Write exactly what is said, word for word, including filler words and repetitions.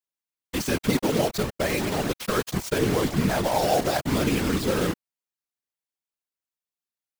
He said people want to bang on the church and say, well, you have all that money in reserve.